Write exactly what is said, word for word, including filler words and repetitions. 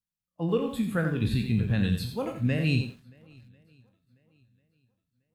A little too friendly to seek independence, one of many